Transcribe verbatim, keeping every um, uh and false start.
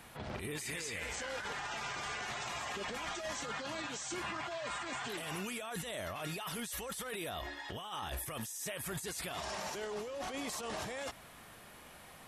is here. It's over. The Broncos are going to Super Bowl fifty. And we are there on Yahoo Sports Radio, live from San Francisco. There will be some pan-